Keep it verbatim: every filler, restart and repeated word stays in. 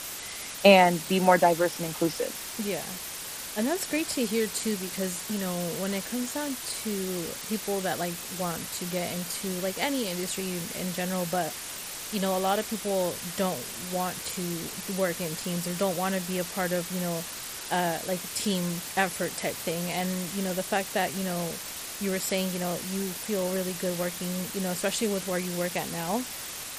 and be more diverse and inclusive. Yeah. And that's great to hear too, because, you know, when it comes down to people that like want to get into like any industry in general, but, you know, a lot of people don't want to work in teams or don't want to be a part of, you know, uh, like a team effort type thing. And, you know, the fact that, you know, you were saying, you know, you feel really good working, you know, especially with where you work at now.